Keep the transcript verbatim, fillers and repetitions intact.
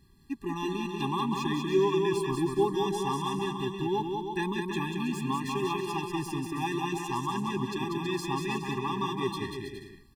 પ્રણાલી તમામ શૈલીઓ અને સ્વરૂપોના સામાન્ય તત્વો તેમજ ચાઇનીઝ માર્શલ આર્ટ સાથે સંકળાયેલા સામાન્ય વિચારોને સામેલ કરવા માંગે છે.